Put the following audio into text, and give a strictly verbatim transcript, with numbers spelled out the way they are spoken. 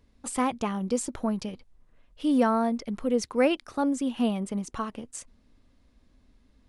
sat down disappointed. He yawned and put his great clumsy hands in his pockets.